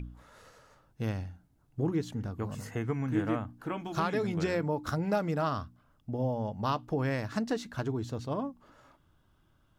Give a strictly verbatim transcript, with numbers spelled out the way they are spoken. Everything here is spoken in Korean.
예, 모르겠습니다. 그거는. 역시 세금 문제라. 그, 그런 부분이 가령 이제 거예요. 뭐 강남이나 뭐 마포에 한 채씩 가지고 있어서